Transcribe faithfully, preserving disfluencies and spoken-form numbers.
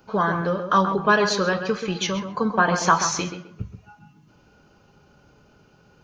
quando, a occupare il suo vecchio ufficio, compare Sassi.